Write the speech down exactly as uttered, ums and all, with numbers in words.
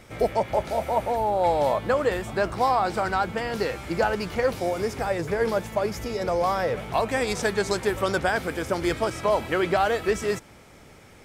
Oh, notice the claws are not banded. You gotta be careful, and this guy is very much feisty and alive. Okay, he said just lift it from the back, but just don't be a puss. Boom, here we got it. This is